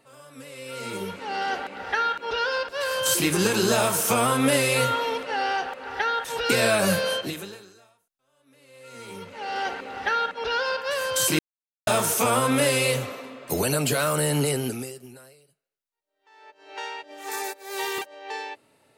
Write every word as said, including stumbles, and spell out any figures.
Just leave a little love for me. Yeah, leave a little love for me. Just leave a little love for me. But when I'm drowning in the midnight.